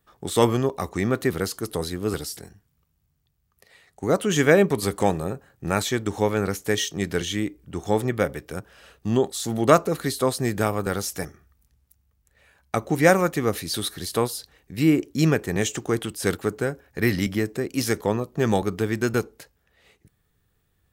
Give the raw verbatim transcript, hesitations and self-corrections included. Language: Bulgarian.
особено ако имате връзка с този възрастен. Когато живеем под закона, нашия духовен растеж ни държи духовни бебета, но свободата в Христос ни дава да растем. Ако вярвате в Исус Христос, вие имате нещо, което църквата, религията и законът не могат да ви дадат.